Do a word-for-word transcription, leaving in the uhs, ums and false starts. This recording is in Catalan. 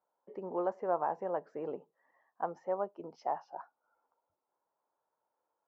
Ha tingut la seva base a l'exili, amb seu a Kinshasa.